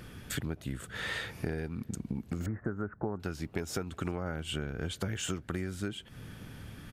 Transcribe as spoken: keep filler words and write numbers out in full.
Afirmativo. Uh, vistas as contas e pensando que não haja as tais surpresas,